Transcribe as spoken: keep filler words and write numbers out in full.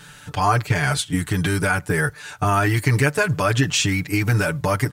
podcast. You can do that there. Uh, you can get that budget sheet, even that bucket